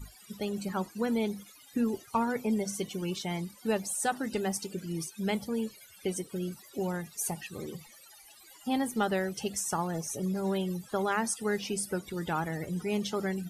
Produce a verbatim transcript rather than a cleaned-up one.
thing to help women who are in this situation, who have suffered domestic abuse mentally, physically, or sexually. Hannah's mother takes solace in knowing the last words she spoke to her daughter and grandchildren